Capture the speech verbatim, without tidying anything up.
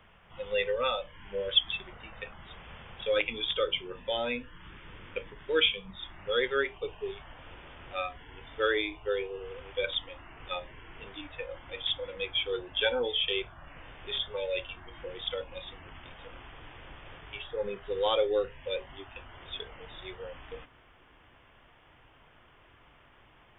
and later on, more specific details. So I can just start to refine the proportions very, very quickly uh, with very, very little investment um, in detail. I just want to make sure the general shape is to my liking before I start messing with detail. He still needs a lot of work, but you can certainly see where I'm going.